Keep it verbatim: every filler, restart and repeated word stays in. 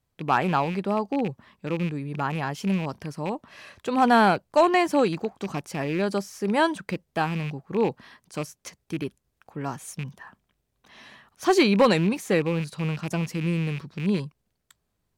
또 많이 나오기도 하고 여러분도 이미 많이 아시는 것 같아서 좀 하나 꺼내서 이 곡도 같이 알려졌으면 좋겠다 하는 곡으로 Just Did It 골라왔습니다. 사실 이번 엠믹스 앨범에서 저는 가장 재미있는 부분이